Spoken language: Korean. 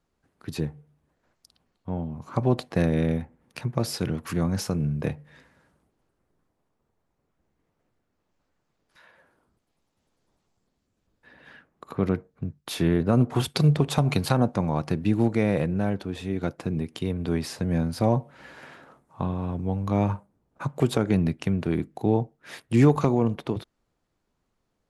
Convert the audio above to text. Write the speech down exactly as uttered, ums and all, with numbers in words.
그지? 어, 하버드 대 캠퍼스를 구경했었는데, 그렇지. 나는 보스턴도 참 괜찮았던 것 같아. 미국의 옛날 도시 같은 느낌도 있으면서, 아, 뭔가 학구적인 느낌도 있고, 뉴욕하고는 또